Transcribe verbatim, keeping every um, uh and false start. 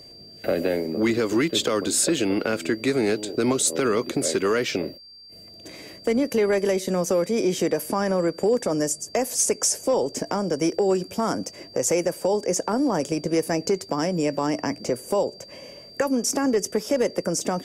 We have reached our decision after giving it the most thorough consideration. The Nuclear Regulation Authority issued a final report on this F six fault under the Oi plant. They say the fault is unlikely to be affected by a nearby active fault. Government standards prohibit the construction